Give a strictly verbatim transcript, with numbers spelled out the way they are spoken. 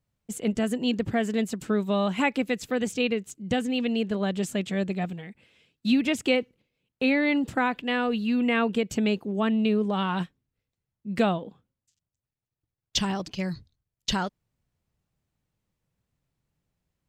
It doesn't need the president's approval. Heck, if it's for the state, it doesn't even need the legislature or the governor. You just get Aaron Prochnow. You now get to make one new law. Go. Child care. Child.